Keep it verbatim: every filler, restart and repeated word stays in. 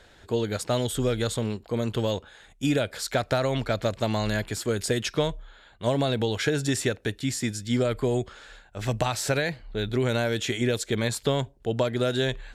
Kolega Stano Suvák, ja som komentoval Irak s Katarom, Katar tam mal nejaké svoje céčko. Normálne bolo šesťdesiatpäť tisíc divákov v Basre, to je druhé najväčšie iracké mesto po Bagdade.